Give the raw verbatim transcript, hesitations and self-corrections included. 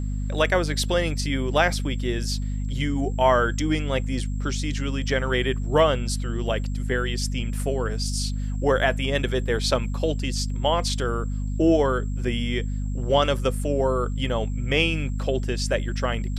like I was explaining to you last week, is you are doing like these procedurally generated runs through like various themed forests, where at the end of it there's some cultist monster or the one of the four, you know, main cultists that you're trying to